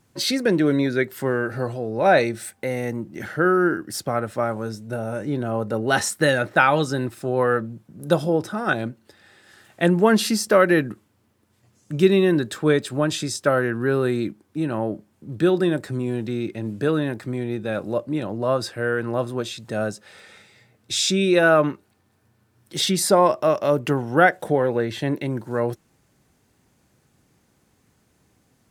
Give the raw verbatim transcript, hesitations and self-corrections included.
She's been doing music for her whole life, and her Spotify was the, you know, the less than a thousand for the whole time. And once she started getting into Twitch, once she started really, you know, building a community and building a community that, lo- you know, loves her and loves what she does, she um, she saw a, a direct correlation in growth.